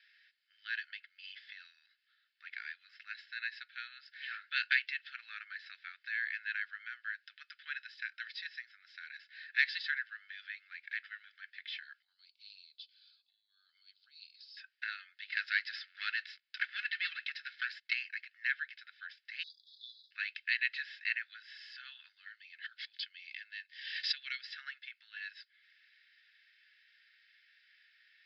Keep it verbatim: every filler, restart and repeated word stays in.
let it make me feel like I was less than, I suppose. Yeah. But I did put a lot of myself out there, and then I remembered the, what the point of the set. There were two things in the status. I actually started removing, like, I'd remove my picture or my age or my race, um, because I just wanted, I wanted to be able to get to the first date. I could never get to the first date. Like, and it just, and it was so alarming and hurtful to me. And then, so what I was telling people is,